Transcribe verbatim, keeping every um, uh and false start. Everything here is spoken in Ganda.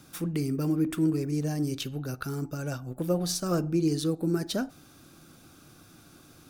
Fudde emba mu bitundu ebiriraanye ekibuga Kampala okuva ku ssaawa bbiri ez'okumakya